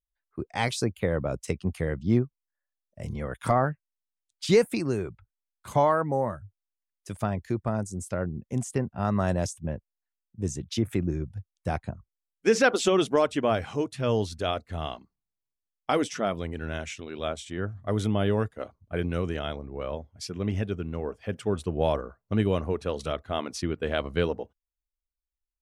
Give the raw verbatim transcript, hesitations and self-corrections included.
who actually care about taking care of you and your car. Jiffy Lube, car more. To find coupons and start an instant online estimate, visit jiffy lube dot com. This episode is brought to you by Hotels dot com. I was traveling internationally last year. I was in Mallorca. I didn't know the island well. I said, let me head to the north, head towards the water. Let me go on Hotels dot com and see what they have available.